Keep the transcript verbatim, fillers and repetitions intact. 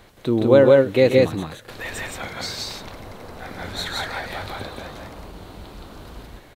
to, to wear, wear gas, gas mask. mask.